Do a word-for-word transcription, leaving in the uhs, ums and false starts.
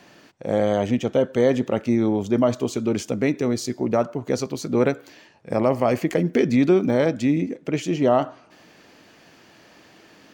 É, a gente até pede para que os demais torcedores também tenham esse cuidado, porque essa torcedora ela vai ficar impedida, né, de prestigiar